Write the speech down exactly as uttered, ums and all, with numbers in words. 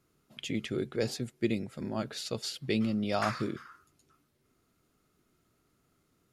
due to aggressive bidding from Microsoft's Bing and Yahoo!